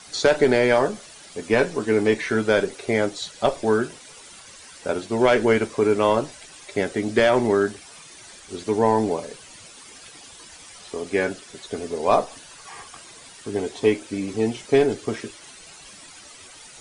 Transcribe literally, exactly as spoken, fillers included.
Second A arm, again, we're going to make sure that it cants upward. That is the right way to put it on. Canting downward is the wrong way. So again, it's going to go up. We're going to take the hinge pin and push it